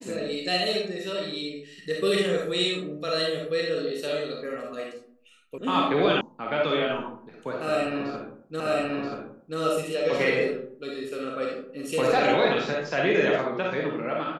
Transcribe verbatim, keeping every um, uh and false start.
Y tal, nadie lo utilizó y después que yo me fui, un par de años después lo utilizaron y lo cambiaron a Python. Porque... Ah, qué bueno. Acá todavía no. Después ah, no, no, no, no, sí, sí, acá okay. lo utilizaron a Python. En pues está re bueno, salir de la facultad de un programa